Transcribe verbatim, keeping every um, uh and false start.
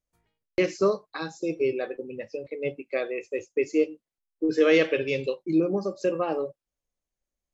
Eso hace que la recombinación genética de esta especie pues, se vaya perdiendo. Y lo hemos observado